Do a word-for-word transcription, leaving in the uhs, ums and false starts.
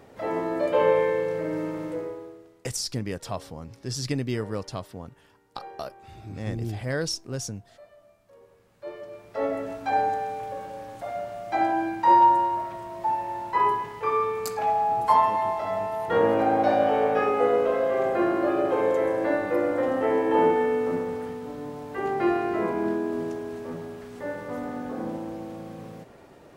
It's going to be a tough one. This is going to be a real tough one. Uh, uh, man, if Harris, listen.